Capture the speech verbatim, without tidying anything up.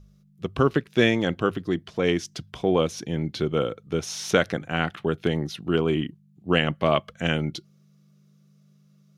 the perfect thing and perfectly placed to pull us into the the second act where things really ramp up. And